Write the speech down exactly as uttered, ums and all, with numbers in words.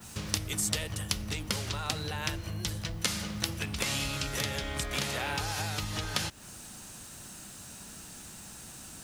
Instead, they roam our land. The need ends be damned.